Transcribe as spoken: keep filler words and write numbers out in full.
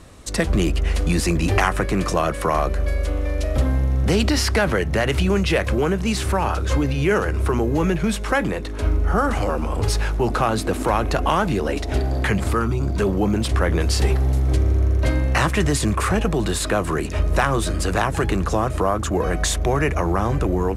technique using the African clawed frog. They discovered that if you inject one of these frogs with urine from a woman who's pregnant, her hormones will cause the frog to ovulate, confirming the woman's pregnancy. After this incredible discovery, thousands of African clawed frogs were exported around the world